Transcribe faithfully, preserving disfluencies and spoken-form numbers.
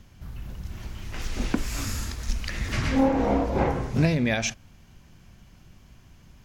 Nehémiáš